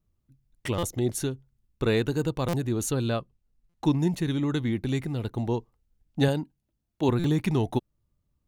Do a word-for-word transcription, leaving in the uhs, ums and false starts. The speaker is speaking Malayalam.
ക്ലാസ്മേറ്റ്സ് പ്രേതകഥ പറഞ്ഞ ദിവസെല്ലാം കുന്നിൻ ചെരിവിലൂടെ വീട്ടിലേക്ക് നടക്കുമ്പോ ഞാൻ പുറകിലേക്ക് നോക്കും.